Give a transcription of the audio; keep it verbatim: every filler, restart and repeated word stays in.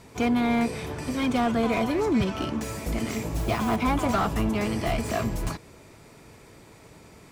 dinner with my dad later. I think we're making dinner. Yeah, my parents are golfing during the day, so